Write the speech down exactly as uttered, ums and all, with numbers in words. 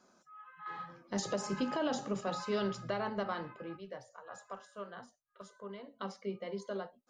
Especifica les professions d'ara endavant prohibides a les persones responent als criteris de la llei.